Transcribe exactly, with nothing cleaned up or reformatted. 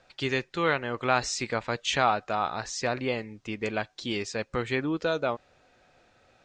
L'architettura neoclassica facciata a salienti della chiesa è preceduta da